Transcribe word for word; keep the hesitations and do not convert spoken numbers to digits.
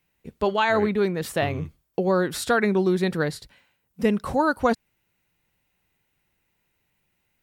but why are right. we doing this thing? Mm. Or starting to lose interest, then CoraQuest